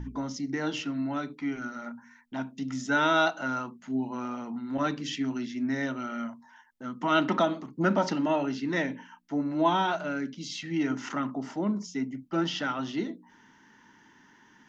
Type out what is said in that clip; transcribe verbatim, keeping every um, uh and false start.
Je considère chez moi que euh, la pizza, euh, pour euh, moi qui suis originaire, euh, euh, pas- en tout cas, même pas seulement originaire, pour moi euh, qui suis euh, francophone, c'est du pain chargé